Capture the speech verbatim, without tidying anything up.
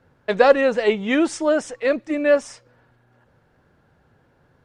And that is a useless emptiness